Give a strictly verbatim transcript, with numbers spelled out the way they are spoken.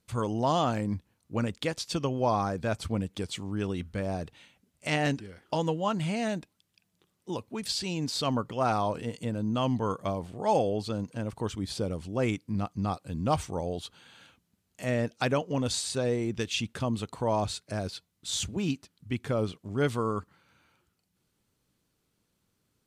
per line, when it gets to the Y, that's when it gets really bad. And yeah. on the one hand, look, we've seen Summer Glau in, in a number of roles, and, and of course we've said of late, not not enough roles. And I don't want to say that she comes across as sweet, because River